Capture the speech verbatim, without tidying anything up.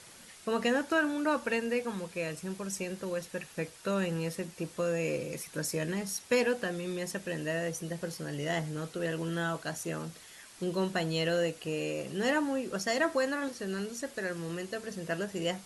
Como que no todo el mundo aprende como que al cien por ciento o es perfecto en ese tipo de situaciones, pero también me hace aprender a distintas personalidades, ¿no? Tuve alguna ocasión un compañero de que no era muy, o sea, era bueno relacionándose, pero al momento de presentar las ideas